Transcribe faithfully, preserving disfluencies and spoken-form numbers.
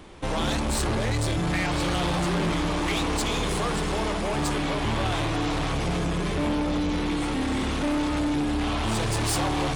Bryant sprays and nails another three. eighteen first quarter points to Kobe Bryant. Sets himself up